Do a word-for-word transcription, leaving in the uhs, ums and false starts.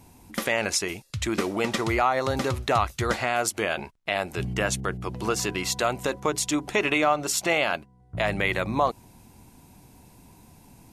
fantasy to the wintry island of Doctor Has-Been and the desperate publicity stunt that put stupidity on the stand and made a monk